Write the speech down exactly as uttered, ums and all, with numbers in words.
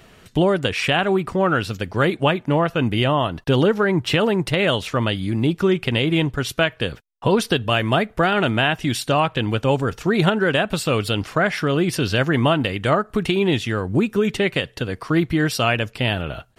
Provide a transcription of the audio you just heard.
explored the shadowy corners of the Great White North and beyond, delivering chilling tales from a uniquely Canadian perspective. Hosted by Mike Brown and Matthew Stockton with over three hundred episodes and fresh releases every Monday, Dark Poutine is your weekly ticket to the creepier side of Canada.